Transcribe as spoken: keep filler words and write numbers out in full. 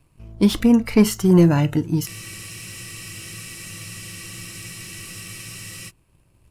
Ich bin Christine Weibel-Is.